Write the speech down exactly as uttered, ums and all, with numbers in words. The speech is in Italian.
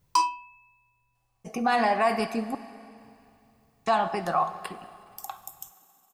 Settimana Radio tivù Luciano Pedrocchi.